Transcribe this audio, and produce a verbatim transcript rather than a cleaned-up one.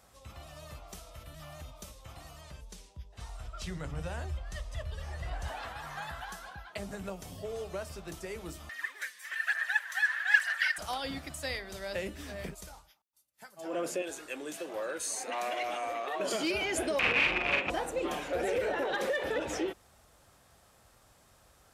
Do you remember that? And then the whole rest of the day was That's all you could say for the rest hey. of the day. Uh, what I was saying is Emily's the worst. Uh... She is the That's me.